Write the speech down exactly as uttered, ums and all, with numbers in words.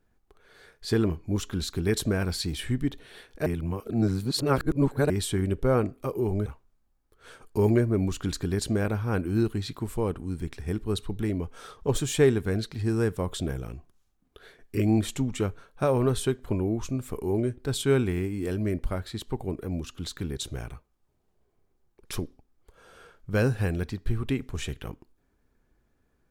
Selvom muskel-skeletsmerter ses hyppigt, er Elmer nedsnakket nu kan der søgende børn og unge. Unge med muskel-skeletsmerter har en øget risiko for at udvikle helbredsproblemer og sociale vanskeligheder i voksenalderen. Ingen studier har undersøgt prognosen for unge, der søger læge i almen praksis på grund af muskel-skeletsmerter. to. Hvad handler dit Ph.D.-projekt om?